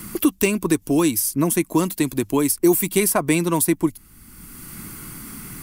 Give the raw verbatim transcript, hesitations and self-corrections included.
Muito tempo depois, não sei quanto tempo depois, eu fiquei sabendo, não sei por